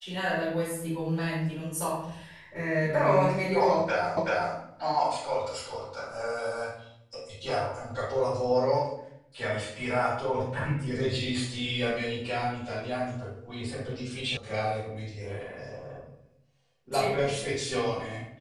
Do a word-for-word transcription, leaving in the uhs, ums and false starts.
affascinata da questi commenti, non so, eh, però Mm, è meglio... ascolta, ascolta, no, ascolta, ascolta. eh, è chiaro, è un capolavoro che ha ispirato tanti registi americani, italiani, per cui è sempre difficile creare, come dire, la Sì. perfezione.